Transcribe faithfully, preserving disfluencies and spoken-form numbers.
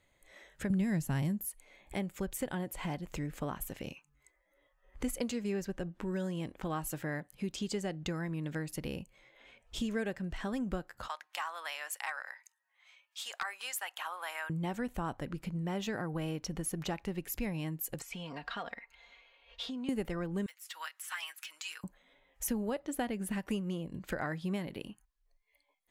from neuroscience and flips it on its head through philosophy. This interview is with a brilliant philosopher who teaches at Durham University. He wrote a compelling book called Galileo's Error. He argues that Galileo never thought that we could measure our way to the subjective experience of seeing a color. He knew that there were limits to what science can do. So what does that exactly mean for our humanity?